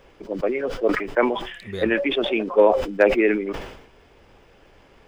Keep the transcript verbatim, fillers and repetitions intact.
compañeros, porque estamos Bien. en el piso cinco de aquí del mismo.